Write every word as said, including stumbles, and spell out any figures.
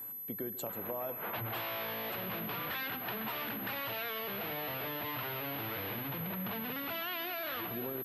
be good type of vibe. You want